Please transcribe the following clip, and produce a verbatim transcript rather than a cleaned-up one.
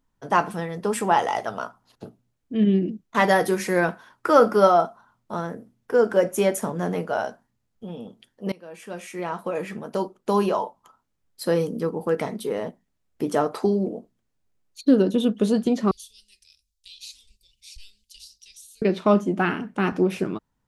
大部分人都是外来的嘛。嗯它的就是各个嗯各个阶层的那个嗯那个设施呀或者什么都都有，所以你就不会感觉比较突兀。是的，就是不是经常说那个北上广深，就是这四个超级大大都市嘛。